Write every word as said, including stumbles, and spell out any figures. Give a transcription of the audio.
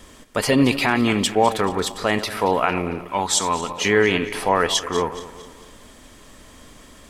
But in the canyon's water was plentiful and also a luxuriant forest growth.